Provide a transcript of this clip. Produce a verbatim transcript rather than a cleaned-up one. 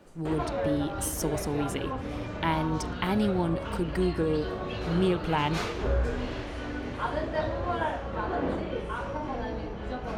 would be so, so easy. And anyone could Google meal plan.